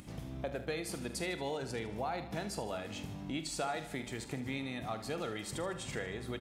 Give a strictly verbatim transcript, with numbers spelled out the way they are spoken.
At the base of the table is a wide pencil ledge. Each side features convenient auxiliary storage trays, which